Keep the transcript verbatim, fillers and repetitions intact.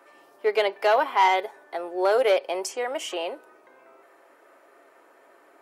You're going to go ahead and load it into your machine.